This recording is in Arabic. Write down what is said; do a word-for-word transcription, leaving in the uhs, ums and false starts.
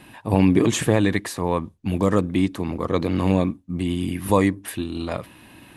هو ما بيقولش فيها ليركس، هو مجرد بيت، ومجرد ان هو بيفايب في